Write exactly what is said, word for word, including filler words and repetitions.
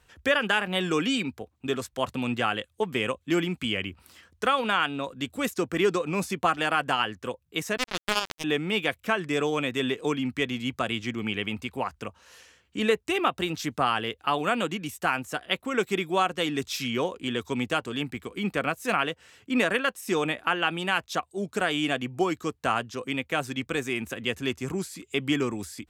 per andare nell'Olimpo dello sport mondiale, ovvero le Olimpiadi. Tra un anno di questo periodo non si parlerà d'altro e saremo già nel mega calderone delle Olimpiadi di Parigi duemilaventiquattro. Il tema principale a un anno di distanza è quello che riguarda il C I O, il Comitato Olimpico Internazionale, in relazione alla minaccia ucraina di boicottaggio in caso di presenza di atleti russi e bielorussi